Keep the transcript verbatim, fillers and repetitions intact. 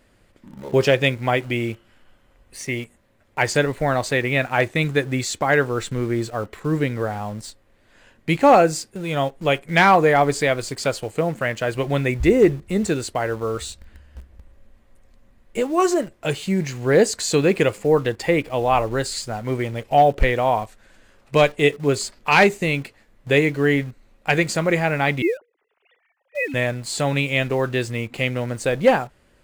which I think might be, see, I said it before and I'll say it again, I think that these Spider-Verse movies are proving grounds because, you know, like now they obviously have a successful film franchise, but when they did Into the Spider-Verse, it wasn't a huge risk, so they could afford to take a lot of risks in that movie, and they all paid off. But it was, I think they agreed, I think somebody had an idea, and then Sony and or Disney came to them and said, yeah,